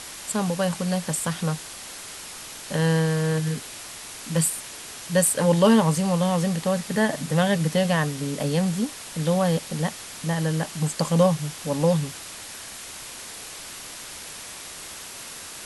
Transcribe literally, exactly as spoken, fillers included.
صعب بابا ياخدنا يفسحنا. أه بس بس والله العظيم والله العظيم بتقعد كده دماغك بترجع للأيام دي، اللي هو لا لا لا لا مفتقداها والله.